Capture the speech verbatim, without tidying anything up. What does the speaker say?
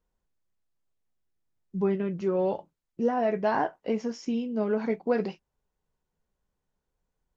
Bueno, yo, la verdad, eso sí, no lo recuerdo.